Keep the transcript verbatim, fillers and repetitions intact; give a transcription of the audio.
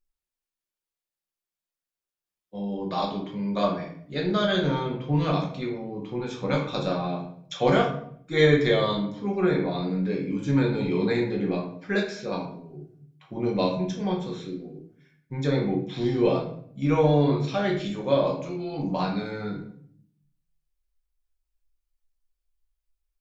어, 나도 동감해. 옛날에는 돈을 아끼고 돈을 절약하자. 절약에 대한 프로그램이 많았는데 요즘에는 연예인들이 막 플렉스하고 돈을 막 흥청망청 쓰고 굉장히 뭐 부유한 이런 사회 기조가 조금 많은